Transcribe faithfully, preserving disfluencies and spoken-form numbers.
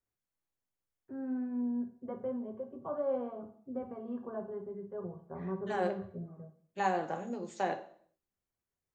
Mm, depende, ¿qué tipo de, de películas o de series te gustan? Más o menos La, el género. la verdad, a mí me gusta.